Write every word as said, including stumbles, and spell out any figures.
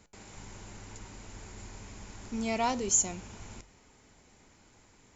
не радуйся